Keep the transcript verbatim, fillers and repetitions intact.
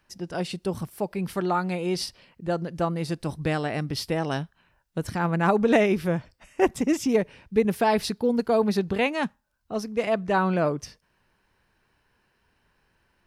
Dat als je toch een fucking verlangen is, dan, dan is het toch bellen en bestellen. Wat gaan we nou beleven? Het is hier, binnen vijf seconden komen ze het brengen als ik de app download.